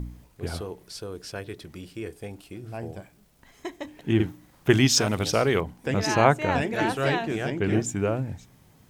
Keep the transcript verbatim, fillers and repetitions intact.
We're yeah. so so excited to be here. Thank you. Like that. Y feliz aniversario. Thank you. Gracias, Thank you. Gracias. Thank you. Felicidades.